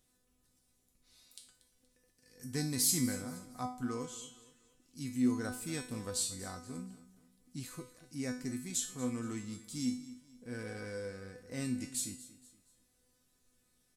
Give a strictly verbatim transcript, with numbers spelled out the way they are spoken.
δεν είναι σήμερα, απλώς η βιογραφία των βασιλιάδων, η, η ακριβής χρονολογική ε, ένδειξη